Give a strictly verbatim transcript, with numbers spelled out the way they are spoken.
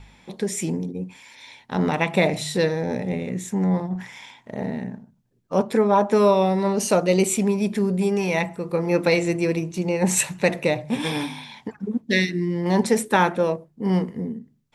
molto simili a Marrakech. eh, sono, eh, ho trovato, non lo so, delle similitudini, ecco, col mio paese di origine, non so perché. Non c'è non c'è stato. mm, mm.